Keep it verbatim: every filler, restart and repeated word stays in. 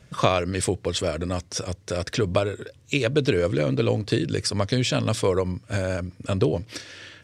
charm i fotbollsvärlden att, att, att klubbar är bedrövliga under lång tid. Liksom. Man kan ju känna för dem eh, ändå.